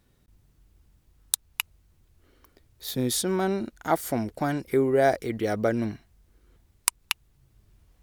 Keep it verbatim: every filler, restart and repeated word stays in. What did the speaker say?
Nsusuman afam kwan ewura eduaba no mu.